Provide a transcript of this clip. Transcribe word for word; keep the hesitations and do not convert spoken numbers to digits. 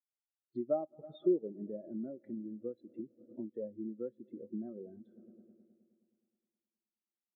Sie war Professorin in der American University und der University of Maryland.